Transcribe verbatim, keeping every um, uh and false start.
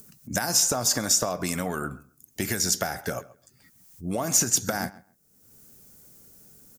that stuff's going to stop being ordered because it's backed up. Once it's back,